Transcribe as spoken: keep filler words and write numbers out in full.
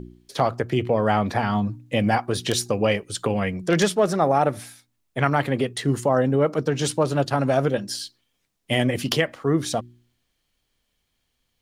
talk to people around town, and that was just the way it was going. There just wasn't a lot of, and I'm not going to get too far into it, but there just wasn't a ton of evidence. And if you can't prove something,